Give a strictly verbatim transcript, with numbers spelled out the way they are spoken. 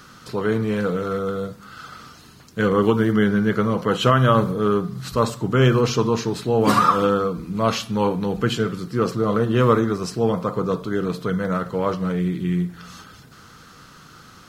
Slovenije. Evo, ove godine imaju neka nova pojačanja. Stas Kubej je došao, došao u Slovan. Naš novopečeni reprezentativac Leon Lenjevar igra za Slovan, tako da tu vjerujem da su to imena jako važna i, i